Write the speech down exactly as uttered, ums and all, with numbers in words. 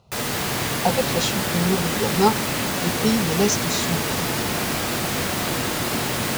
avec la chute du mur de Berlin, les pays de l'Est s'ouvrent.